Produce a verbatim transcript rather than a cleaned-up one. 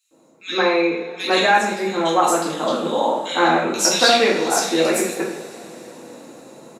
my my dad has become a lot less intelligible, um, especially over the last year. Like it's, it's